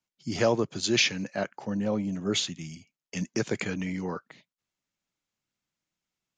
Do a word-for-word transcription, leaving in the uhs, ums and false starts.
He held a position at Cornell University in Ithaca, New York.